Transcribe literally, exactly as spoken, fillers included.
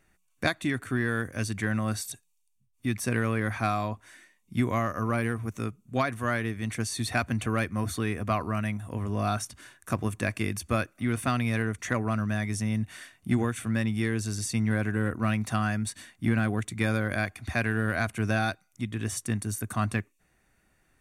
Back to your career as a journalist, you'd said earlier how you are a writer with a wide variety of interests who's happened to write mostly about running over the last couple of decades. But you were the founding editor of Trail Runner magazine. You worked for many years as a senior editor at Running Times. You and I worked together at Competitor. After that, you did a stint as the content